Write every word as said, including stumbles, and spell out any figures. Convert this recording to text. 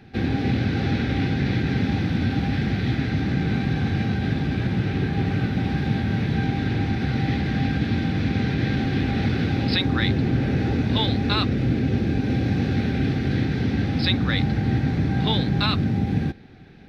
Sink rate. Pull up. Sink rate. Pull up.